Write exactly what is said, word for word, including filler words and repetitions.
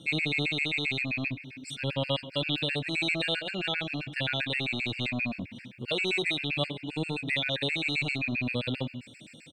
غير المغضوب عليهم ولا